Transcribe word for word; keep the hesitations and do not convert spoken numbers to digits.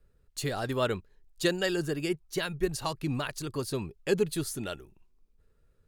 వచ్చే ఆదివారం చెన్నైలో జరిగే ఛాంపియన్స్ హాకీ మ్యాచ్ల కోసం ఎదురుచూస్తున్నాను.